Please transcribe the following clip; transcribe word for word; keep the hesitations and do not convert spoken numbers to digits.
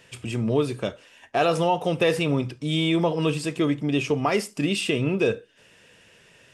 tipo de música, elas não acontecem muito. E uma notícia que eu vi que me deixou mais triste ainda